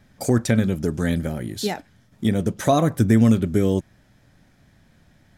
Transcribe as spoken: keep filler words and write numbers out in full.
core tenet of their brand values. Yeah. You know, the product that they wanted to build